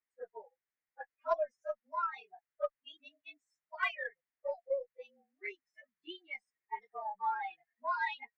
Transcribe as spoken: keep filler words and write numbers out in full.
masterful, the colors sublime, the painting inspired, the whole thing reeks of genius, and it's all mine, mine,